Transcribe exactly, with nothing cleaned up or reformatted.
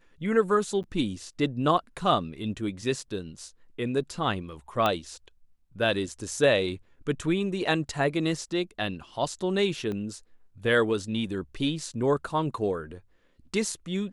Universal peace did not come into existence in the time of Christ. That is to say, between the antagonistic and hostile nations, there was neither peace nor concord. Dispute